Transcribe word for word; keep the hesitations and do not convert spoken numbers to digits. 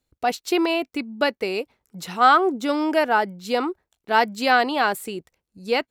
पश्चिमे तिब्बते झाङ्गझुङ्गराज्यं राज्यानि आसीत्, यत्